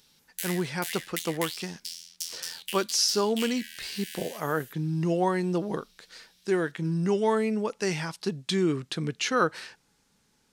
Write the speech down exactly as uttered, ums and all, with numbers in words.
and we have to put the work in. But so many people are ignoring the work. They're ignoring what they have to do to mature